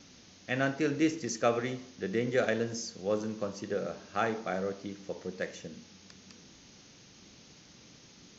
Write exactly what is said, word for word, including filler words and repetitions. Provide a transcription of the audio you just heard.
And until this discovery, the Danger Islands wasn't considered a high priority for protection.